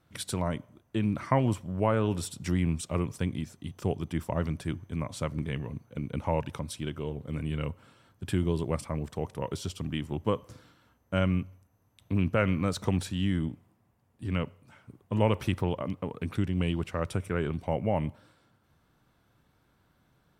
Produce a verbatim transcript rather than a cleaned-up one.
to like in Howe's wildest dreams, I don't think he th- he thought they'd do five and two in that seven game run and, and hardly concede a goal. And then you know the two goals at West Ham we've talked about. It's just unbelievable. But um, Ben, let's come to you. You know, a lot of people, including me, which I articulated in part one.